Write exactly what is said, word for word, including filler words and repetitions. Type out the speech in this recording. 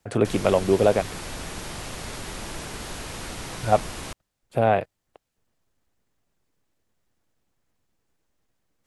ธุรกิจมาลองดูก็แล้วกันครับใช่